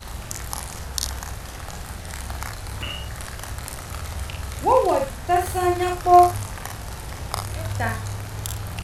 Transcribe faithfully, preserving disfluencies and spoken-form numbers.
Wowɔ teƒea nyakpɔ.